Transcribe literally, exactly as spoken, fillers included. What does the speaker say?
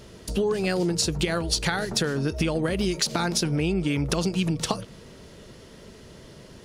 exploring elements of Geralt's character that the already expansive main game doesn't even touch.